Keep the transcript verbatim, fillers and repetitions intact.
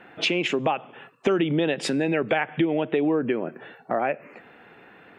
change for about thirty minutes, and then they're back doing what they were doing, all right?